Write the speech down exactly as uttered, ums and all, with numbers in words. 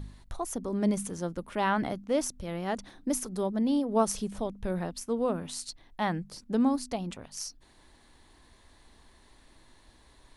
Possible ministers of the crown at this period, Mister Daubeny was, he thought, perhaps the worst and the most dangerous.